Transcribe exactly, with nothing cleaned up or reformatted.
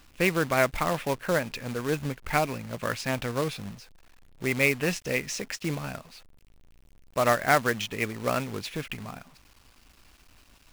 favored by a powerful current and the rhythmic paddling of our Santa Rosans, we made this day sixty miles, but our average daily run was fifty miles.